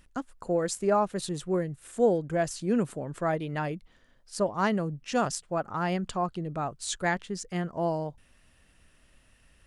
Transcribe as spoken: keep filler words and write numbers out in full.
Of course, the officers were in full dress uniform Friday night, so I know just what I am talking about, scratches and all.